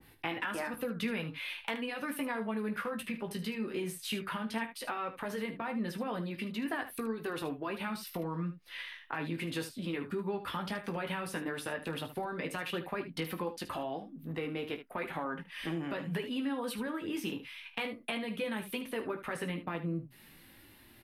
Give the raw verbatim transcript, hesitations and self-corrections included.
and ask yeah. what they're doing. And the other thing I want to encourage people to do is to contact uh, President Biden as well. And you can do that through, there's a White House form. Uh, you can just, you know, Google contact the White House, and there's a, there's a form. It's actually quite difficult to call. They make it quite hard, mm-hmm. but the email is really easy. And, and again, I think that what President Biden